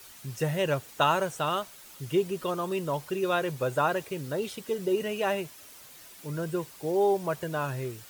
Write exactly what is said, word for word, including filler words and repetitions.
जंहिं रफ़्तार सां गिग इकोनॉमी नौकरीअ वारे बज़ार खे नईं शिकिल ॾेई रही आहे, उन जो को मटु न आहे।